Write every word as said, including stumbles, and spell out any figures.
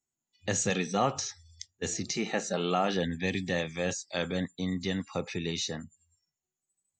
As a result, the city has a large and very diverse urban Indian population.